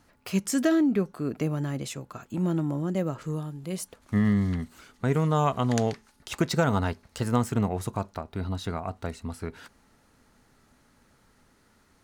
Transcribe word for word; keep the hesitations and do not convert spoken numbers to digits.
決断力ではないでしょうか。今のままでは不安ですと。うん、まあ、いろんなあの聞く力がない、決断するのが遅かったという話があったりします。